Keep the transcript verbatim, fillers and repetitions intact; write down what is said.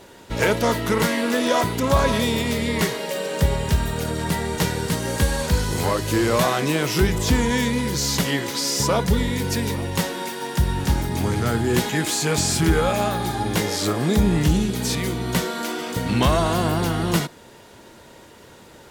Это крылья твои в океане житейских событий. Мы навеки все связаны нитью, мать.